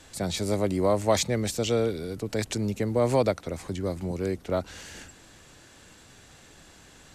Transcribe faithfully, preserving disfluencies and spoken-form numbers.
Ściana się zawaliła. Właśnie myślę, że tutaj czynnikiem była woda, która wchodziła w mury, która